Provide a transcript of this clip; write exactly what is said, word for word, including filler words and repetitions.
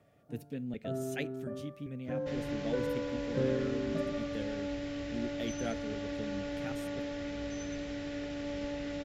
that's been like a site for G P Minneapolis. We've always take people there. We used to eat there. We ate there after we were from Castle.